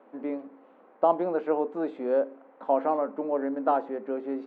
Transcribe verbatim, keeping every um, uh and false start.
兵，当兵的时候自学，考上了中国人民大学哲学